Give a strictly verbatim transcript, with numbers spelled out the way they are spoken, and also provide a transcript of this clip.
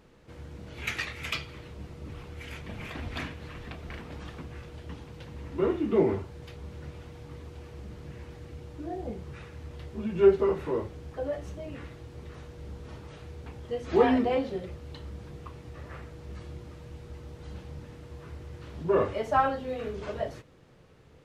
What you doing? Nothing. What you dressed up for? Go back to sleep. This is not Deja. Bruh. It's all a dream. Go back to sleep.